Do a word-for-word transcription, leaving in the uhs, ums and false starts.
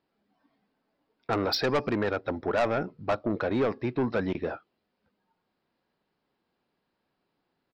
En la seva primera temporada va conquerir el títol de lliga.